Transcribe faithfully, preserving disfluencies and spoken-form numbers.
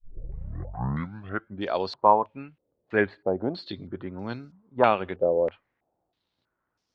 Drüben hätten die Ausbauten, selbst bei günstigen Bedingungen, Jahre gedauert.